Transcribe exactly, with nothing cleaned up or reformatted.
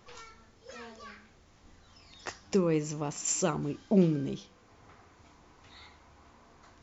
кто из вас самый умный